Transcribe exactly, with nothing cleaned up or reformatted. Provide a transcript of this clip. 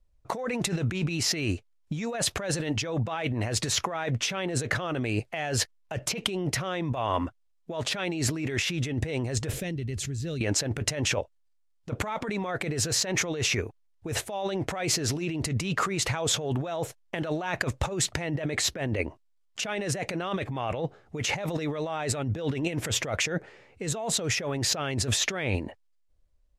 According to the B B C, U S President Joe Biden has described China's economy as a ticking time bomb, while Chinese leader Xi Jinping has defended its resilience and potential. The property market is a central issue, with falling prices leading to decreased household wealth and a lack of post-pandemic spending. China's economic model, which heavily relies on building infrastructure, is also showing signs of strain.